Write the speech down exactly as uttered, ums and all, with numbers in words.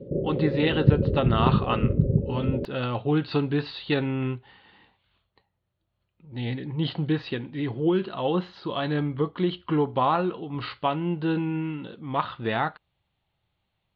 und die Serie setzt danach an und äh, holt so ein bisschen, nee, nicht ein bisschen, die holt aus zu einem wirklich global umspannenden Machwerk.